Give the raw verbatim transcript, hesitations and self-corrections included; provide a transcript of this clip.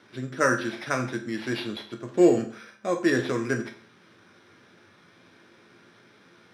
It encourages talented musicians to perform, albeit on limited